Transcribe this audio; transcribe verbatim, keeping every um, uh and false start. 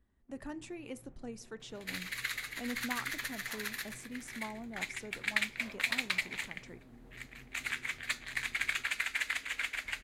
The country is the place for children, and if not the country, a city small enough so that one can get out into the country.